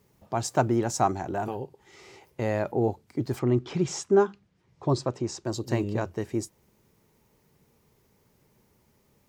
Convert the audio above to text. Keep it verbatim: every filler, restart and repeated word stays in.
stabila samhällen. Ja. Eh, och utifrån den kristna konservatismen så tänker mm. jag att det finns